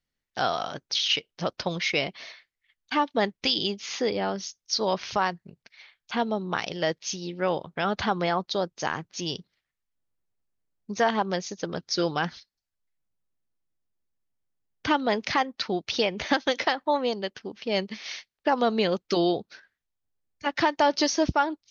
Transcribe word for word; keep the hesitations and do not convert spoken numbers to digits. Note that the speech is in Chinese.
呃学同同学，他们第一次要是做饭，他们买了鸡肉，然后他们要做炸鸡，你知道他们是怎么煮吗？他们看图片，他们看后面的图片，他们没有读，他看到就是放